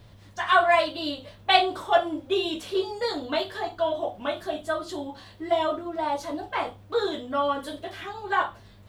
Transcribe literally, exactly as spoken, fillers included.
จะเอาอะไรดีเป็นคนดีที่หนึ่งไม่เคยโกหกไม่เคยเจ้าชู้แล้วดูแลฉันตั้งแต่ตื่นนอนจนกระทั่งหลับ